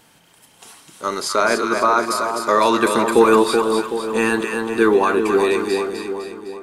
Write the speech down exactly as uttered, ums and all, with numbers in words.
On the side of the box are all the different coils and their wattage ratings.